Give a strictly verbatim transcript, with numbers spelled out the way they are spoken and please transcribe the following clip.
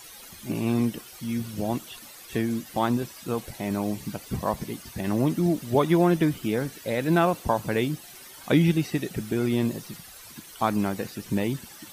and you want to find this little panel, the properties panel. What you, what you want to do here is add another property. I usually set it to Boolean. It's just, I don't know, that's just me.